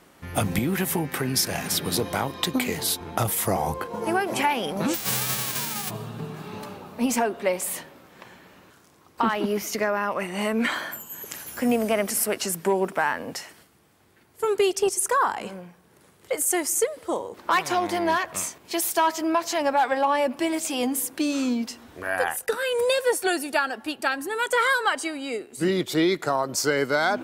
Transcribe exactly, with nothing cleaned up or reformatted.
A beautiful princess was about to kiss a frog. He won't change. He's hopeless. I used to go out with him. Couldn't even get him to switch his broadband. From B T to Sky? Mm. But it's so simple. I told him that. He just started muttering about reliability and speed. But Sky never slows you down at peak times, no matter how much you use. B T can't say that.